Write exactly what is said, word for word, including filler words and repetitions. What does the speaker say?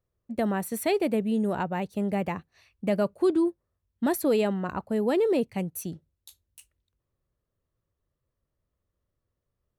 da masu sai da dabino a bakin gada. Daga kudu maso yamma akwai wani mai kanti.